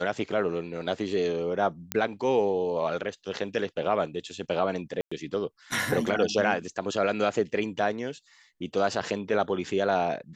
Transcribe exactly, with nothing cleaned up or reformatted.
neonazis, claro, los neonazis era blanco o al resto de gente les pegaban, de hecho se pegaban entre ellos y todo. Pero claro, eso era, estamos hablando de hace treinta años y toda esa gente la policía la,